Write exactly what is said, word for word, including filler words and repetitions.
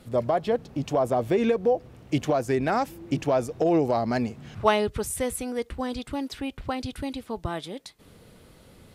The budget, it was available, it was enough, it was all of our money. While processing the twenty twenty-three twenty twenty-four budget,